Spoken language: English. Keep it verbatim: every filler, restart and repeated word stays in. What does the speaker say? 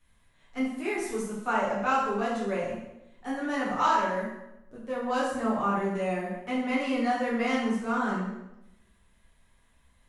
And fierce was the fight about the wedge array, and the men of Otter, but there was no Otter there, and many another man was gone.